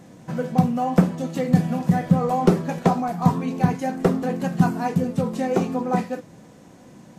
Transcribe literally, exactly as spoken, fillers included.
Được bom nông chúc chơi nực nông khai pro long khát không ai off mi cài chất tới khát thằng ai dương chúc chơi công lai khát